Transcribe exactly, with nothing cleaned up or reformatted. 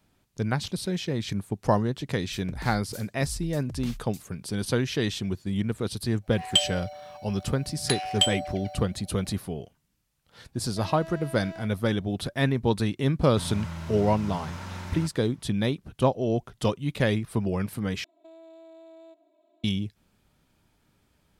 The National Association for Primary Education has an S E N D conference in association with the University of Bedfordshire on the twenty-sixth of April twenty twenty-four. This is a hybrid event and available to anybody in person or online. Please go to nape dot org dot U K for more information. E